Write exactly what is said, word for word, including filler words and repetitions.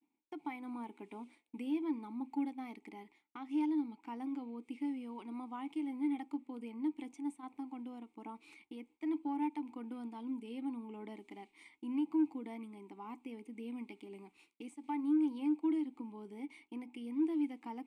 பயணமாக இருக்கட்டும், தேவன் நம்ம கூட தான் இருக்கிறார். ஆகையால் நம்ம கலங்கவோ திகவையோ நம்ம வாழ்க்கையில் என்ன நடக்க போகுது, என்ன பிரச்சனை சாத்தான் கொண்டு வர போகிறோம், எத்தனை போராட்டம் கொண்டு வந்தாலும் தேவன் உங்களோட இருக்கிறார். இன்றைக்கும் கூட நீங்கள் இந்த வார்த்தையை வைத்து தேவன்கிட்ட கேளுங்க. ஏசப்பா, நீங்கள் என் கூட இருக்கும்போது எனக்கு எந்த வித கலக்க